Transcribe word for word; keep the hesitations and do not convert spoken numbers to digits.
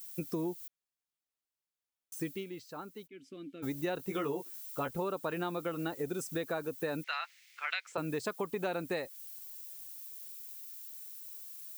ಅಂತೂ ಸಿಟಿಲಿ ಶಾಂತಿ ಕೆಡಿಸುವಂತ ವಿದ್ಯಾರ್ಥಿಗಳು ಕಠೋರ ಪರಿಣಾಮಗಳನ್ನ ಎದುರಿಸಬೇಕಾಗುತ್ತೆ ಅಂತ ಖಡಕ್ ಸಂದೇಶ ಕೊಟ್ಟಿದ್ದಾರಂತೆ.